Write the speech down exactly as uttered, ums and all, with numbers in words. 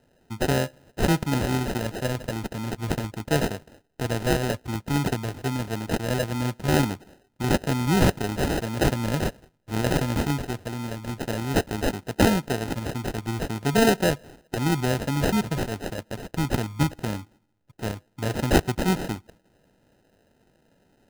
חוץ מלעליל ולהצעה לך להשתמש בסנטוטפת, ולדבר על הפליטים שבעצם הזה מקריאה להגנה אצלנו. יש כאן יוסטל שהם אס-אם-אס, ויש אנשים שיכולים להגיד שהיוסטל שהוא קטן יותר, יש אנשים שיגידו שהוא גדול יותר. אני בעצם אישי חושב שהתפקיד של ביטקוין, בעצם ספציפי,